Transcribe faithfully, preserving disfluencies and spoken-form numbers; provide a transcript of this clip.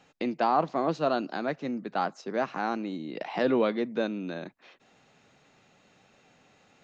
انت عارفة مثلا اماكن بتاعت سباحة يعني حلوة جدا.